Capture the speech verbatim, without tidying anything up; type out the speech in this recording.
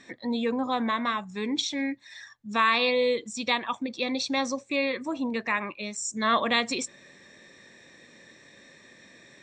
eine jüngere Mama wünschen, weil sie dann auch mit ihr nicht mehr so viel wohin gegangen ist, ne? Oder sie ist